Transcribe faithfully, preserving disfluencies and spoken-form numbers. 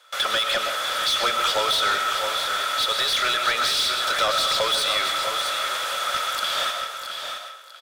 to make him swim closer. So this really brings the ducks close to you.